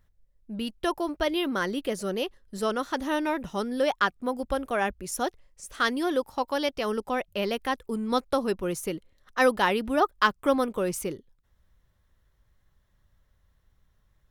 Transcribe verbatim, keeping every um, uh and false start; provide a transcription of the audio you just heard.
বিত্ত কোম্পানীৰ মালিক এজনে জনসাধাৰণৰ ধন লৈ আত্মগোপন কৰাৰ পিছত স্থানীয় লোকসকলে তেওঁলোকৰ এলেকাত উন্মত্ত হৈ পৰিছিল আৰু গাড়ীবোৰক আক্ৰমণ কৰিছিল।